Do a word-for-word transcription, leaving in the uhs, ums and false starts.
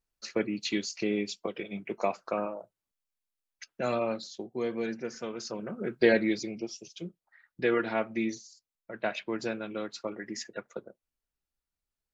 for each use case pertaining to Kafka. Uh, so whoever is the service owner, if they are using the system, they would have these uh, dashboards and alerts already set up for them.